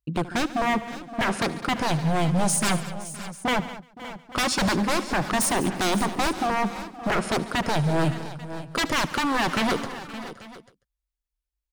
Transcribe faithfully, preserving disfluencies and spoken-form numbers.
Được ghép mô, bộ phận cơ thể người như sau. một. Có chỉ định ghép vào cơ sở y tế được ghép mô, bộ phận cơ thể người. Cơ thể con người có hệ thống